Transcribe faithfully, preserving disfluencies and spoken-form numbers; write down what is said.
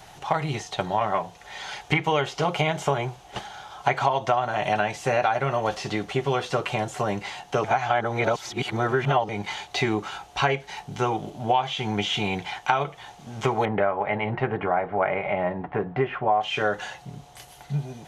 Party is tomorrow. People are still canceling. I called Donna and I said, I don't know what to do. People are still canceling. The I don't get up to pipe the washing machine out the window and into the driveway, and the dishwasher